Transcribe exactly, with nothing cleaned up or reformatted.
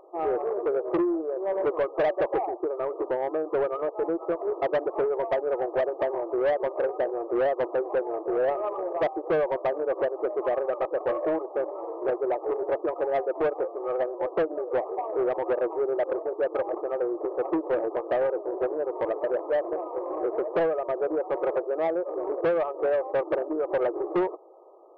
se describe, de contratos que se hicieron a último momento, bueno, no es el hecho. Acá han despedido compañeros con cuarenta años de antigüedad, con treinta años de antigüedad, con veinte años de antigüedad, casi todos compañeros que han hecho su carrera en base a concursos. Desde la Administración General de Puertos es un organismo técnico, digamos que requiere la presencia de profesionales de distintos tipos, de contadores, ingenieros, por las tareas que hacen. Entonces, toda la mayoría son profesionales y todos han quedado sorprendidos por la actitud.